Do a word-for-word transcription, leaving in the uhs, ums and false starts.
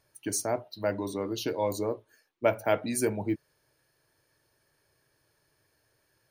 که ثبت و گزارش آزاد و تبعیض محیط